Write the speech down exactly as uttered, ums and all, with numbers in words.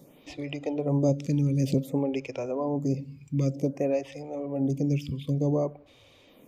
इस वीडियो के अंदर हम बात करने वाले हैं सरसों मंडी के ताज़ा भावों की। बात करते हैं रायसेन और मंडी के अंदर सरसों का भाव।